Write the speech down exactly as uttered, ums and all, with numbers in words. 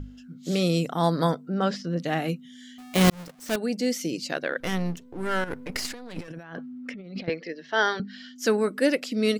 me almost most of the day. And so we do see each other, and we're extremely good about communicating through the phone. So we're good at communicating